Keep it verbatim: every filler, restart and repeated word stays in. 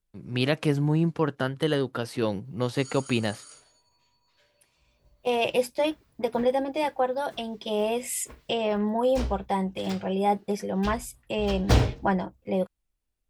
Mira que es muy importante la educación. No sé qué opinas. Eh, estoy de- completamente de acuerdo en que es eh, muy importante, en realidad es lo más, eh, bueno, la educación.